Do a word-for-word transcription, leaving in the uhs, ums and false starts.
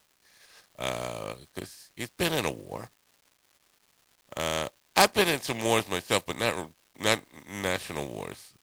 because uh, he's been in a war. Uh, I've been in some wars myself, but not not national wars.